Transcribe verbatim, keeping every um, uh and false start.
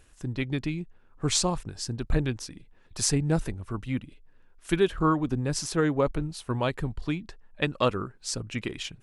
and dignity, her softness and dependency, to say nothing of her beauty, fitted her with the necessary weapons for my complete and utter subjugation.